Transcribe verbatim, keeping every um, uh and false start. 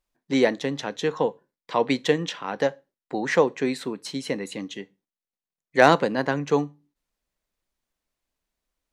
立案侦查之后逃避侦查的不受追诉期限的限制。然而本案当中，